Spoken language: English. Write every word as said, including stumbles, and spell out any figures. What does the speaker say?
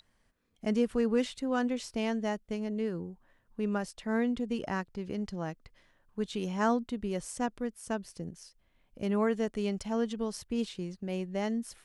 And if we wish to understand that thing anew, we must turn to the active intellect, which he held to be a separate substance, in order that the intelligible species may thence